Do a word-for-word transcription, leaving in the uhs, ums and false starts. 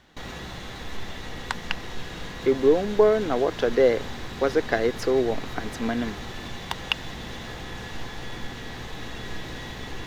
Eburombor na wɔtɔ dɛ wɔdze kae tsew wɔ mfantseman mu.